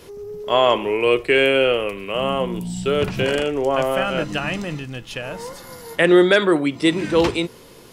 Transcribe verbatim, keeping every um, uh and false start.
I'm looking, I'm searching. Why? I found a diamond in a chest. And remember, we didn't go in